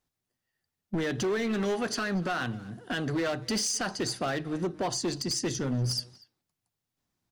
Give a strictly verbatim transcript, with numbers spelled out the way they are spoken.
We are doing an overtime ban, and we are dissatisfied with the boss's decisions.